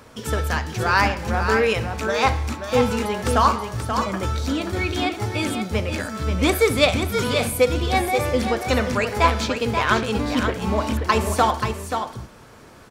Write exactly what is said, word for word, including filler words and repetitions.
so it's not dry and rubbery and bleh, is using salt, and the key ingredient is vinegar. This is it. This is the acidity in this is what's gonna break that chicken down and keep it moist. I salt, I salt.